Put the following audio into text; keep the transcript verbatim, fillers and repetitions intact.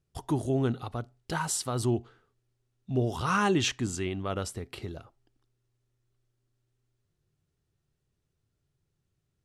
gerungen, aber das war so, moralisch gesehen war das der Killer.